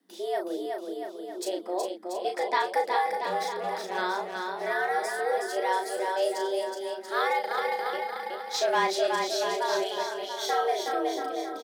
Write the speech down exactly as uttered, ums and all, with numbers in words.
थी हुई जेको एक ताकतवर राम राणा सूरजराव सुर्वे जी हार हार शिवाजी शिवाजी शामिल